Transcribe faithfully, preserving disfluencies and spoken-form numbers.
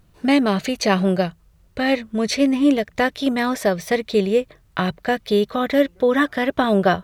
मैं माफी चाहूँगा, पर मुझे नहीं लगता कि मैं उस अवसर के लिए आपका केक ऑर्डर पूरा कर पाऊँगा।